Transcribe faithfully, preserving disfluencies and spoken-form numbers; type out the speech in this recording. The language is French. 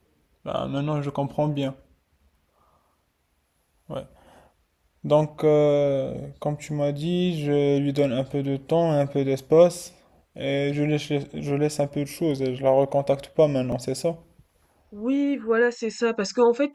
Bah, maintenant, je comprends bien. Ouais. Donc, euh, comme tu m'as dit, je lui donne un peu de temps, un peu d'espace, et je laisse, je laisse un peu de choses, et je la recontacte pas maintenant, c'est ça? Oui, voilà, c'est ça. Parce qu'en fait,